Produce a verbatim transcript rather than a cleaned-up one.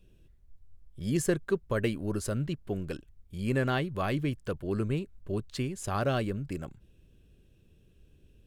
ஈசற்குப் படை ஒரு சந்திப் பொங்கல் ஈனனாய் வாய்வைத்த போலுமே போச்சே சாராயம் தினம்.